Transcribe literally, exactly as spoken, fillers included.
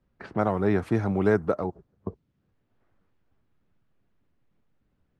كمال عليا فيها مولات بقى و...